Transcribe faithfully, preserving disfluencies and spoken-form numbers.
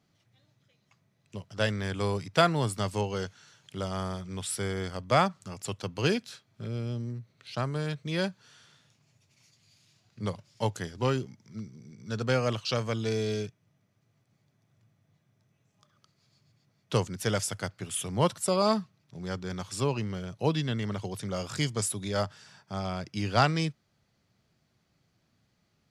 לא, עדיין לא איתנו, אז נעבור לנושא הבא, ארצות הברית, שם נהיה. לא, אוקיי, בואי נדבר על עכשיו על... טוב, נצא להפסקת פרסומות קצרה, ומיד נחזור עם עוד עניינים, אנחנו רוצים להרחיב בסוגיה האיראנית.